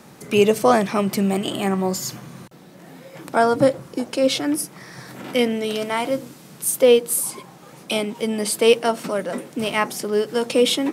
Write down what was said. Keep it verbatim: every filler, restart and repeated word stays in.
beautiful and home to many animals. Our locations in the United States and in the state of Florida. The absolute location